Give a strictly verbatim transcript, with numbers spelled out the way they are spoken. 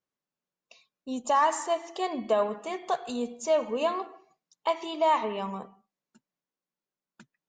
Yettɛassa-t kan ddaw tiṭ, yettagi ad t-ilaɛi.